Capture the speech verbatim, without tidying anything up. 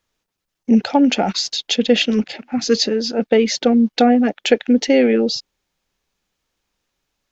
In contrast, traditional capacitors are based on dielectric materials.